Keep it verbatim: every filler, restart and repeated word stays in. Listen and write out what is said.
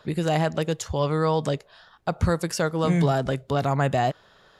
because I had like a twelve year old, like a perfect circle of mm. blood, like blood on my bed.